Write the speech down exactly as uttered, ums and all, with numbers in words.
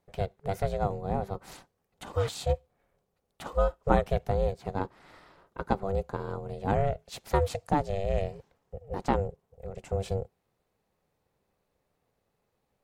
이렇게 메시지가 온 거예요. 그래서 저거 씨? 저거? 막 이렇게 했더니 제가 아까 보니까 우리 열십삼 시까지 낮잠 우리 주무신